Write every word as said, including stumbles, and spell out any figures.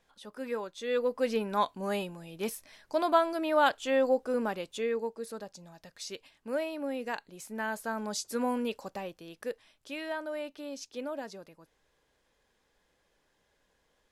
職業中国人のムイムイです。この番組は中国生まれ中国育ちの私ムイムイがリスナーさんの質問に答えていく キューアンドエー 形式のラジオでございます。